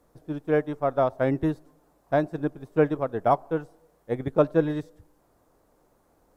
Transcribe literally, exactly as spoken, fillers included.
spirituality for the scientists, science and spirituality for the doctors, agriculturalists,